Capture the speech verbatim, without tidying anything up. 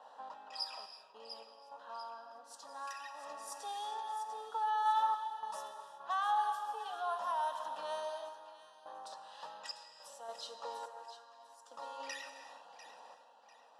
Such a bitch to be.